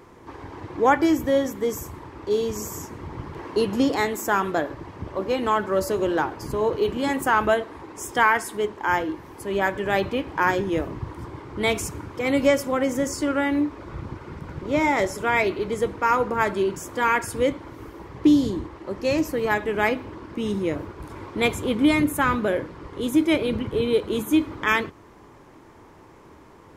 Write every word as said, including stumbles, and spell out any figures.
What is this? This is idli and sambar. Okay, not Rasagulla. So idli and sambar starts with I. So you have to write it I here. Next, can you guess what is this, children? Yes, right. It is a pav bhaji. It starts with P. Okay, so you have to write P here. Next, idli and sambar. Is it a, is it an